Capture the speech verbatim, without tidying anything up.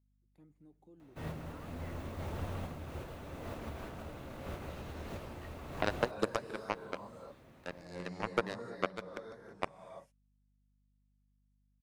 الكامب نو كله